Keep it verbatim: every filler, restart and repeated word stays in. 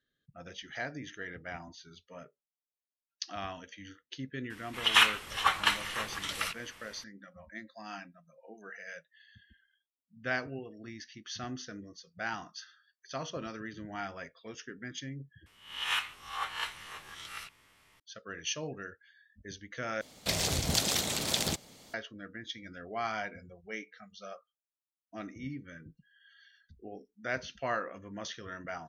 uh, that you have these graded balances. But uh, if you keep in your dumbbell work, dumbbell pressing, dumbbell bench pressing, dumbbell incline, dumbbell overhead, that will at least keep some semblance of balance. It's also another reason why I like close grip benching, separated shoulder, is because when they're benching and they're wide and the weight comes up uneven, well, that's part of a muscular imbalance.